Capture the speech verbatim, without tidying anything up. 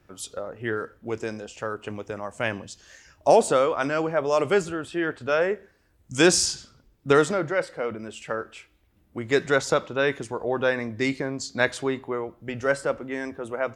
uh, here within this church and within our families. Also, I know we have a lot of visitors here today. This, there's no dress code in this church. We get dressed up today because we're ordaining deacons. Next week we'll be dressed up again because we have